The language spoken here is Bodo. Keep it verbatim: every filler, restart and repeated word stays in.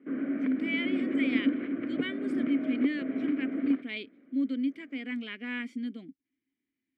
जुथायारि हान्जाया गोबां बोसोरनिफ्रायनो फानग्राफोरनिफ्राय मददनि थाखाय रां लागासिनो दं।